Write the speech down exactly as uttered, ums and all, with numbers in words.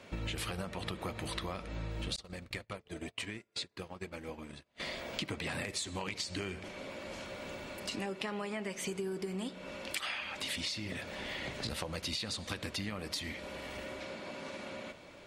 Je ferai n'importe quoi pour toi. Je serais même capable de le tuer si te rendait malheureuse. Qui peut bien être ce Moritz deux? Tu n'as aucun moyen d'accéder aux données? ah, Difficile. Les informaticiens sont très tatillants là-dessus.